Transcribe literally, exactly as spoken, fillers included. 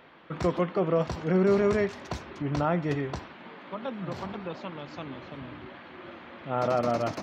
కొట్టుకో కొట్టుకో బ్రో. వీడు నాకు చేసి కొట్టద్దు బ్రో కొట్టద్దు. వస్తాను వస్తాను వస్తాను. రా రా రా